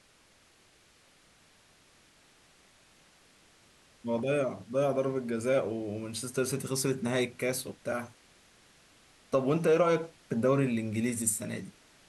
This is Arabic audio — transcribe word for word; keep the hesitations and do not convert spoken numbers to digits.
هو ضيع ضيع ضربة جزاء ومانشستر سيتي خسرت نهائي الكاس وبتاع. طب وانت ايه رأيك في الدوري الانجليزي السنة دي؟